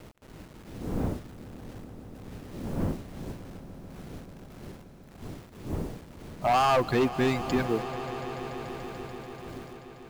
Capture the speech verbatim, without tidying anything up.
Ah, ok, ok, entiendo.